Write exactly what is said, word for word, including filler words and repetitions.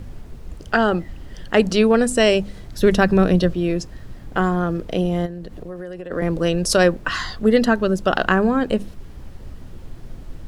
Um, I do want to say, because we were talking about interviews, um, and we're really good at rambling. So I, we didn't talk about this, but I want if